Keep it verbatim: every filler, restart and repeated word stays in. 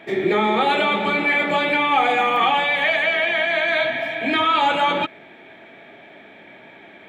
ना रब ने बनाया है ना रब